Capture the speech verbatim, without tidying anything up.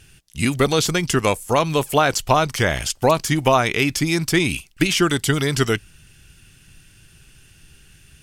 You've been listening to the From the Flats podcast, brought to you by A T and T. Be sure to tune in to the